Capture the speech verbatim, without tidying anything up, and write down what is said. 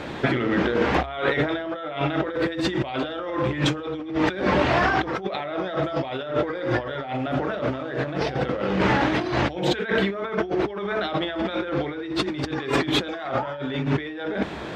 Kilometre. আর এখানে আমরা রান্না করে খেয়েছি বাজারও ঢিলছড়া দূরত্বে, তো খুব আরামে আপনার বাজার করে ঘরে রান্না করে আপনারা এখানে খেতে পারেন। হোমস্টেটা কিভাবে বুক করবেন আমি আপনাদের বলে দিচ্ছি, নিচে ডেসক্রিপশনে আপনারা লিঙ্ক পেয়ে যাবেন।